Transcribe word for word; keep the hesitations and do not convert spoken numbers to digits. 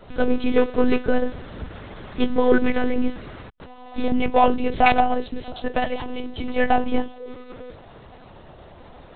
सभी चीज़ों को लेकर इस बाउल में डालेंगे। ये हमने बाउल दिया सारा और इसमें सबसे पहले हमने जिंजर डाल दिया।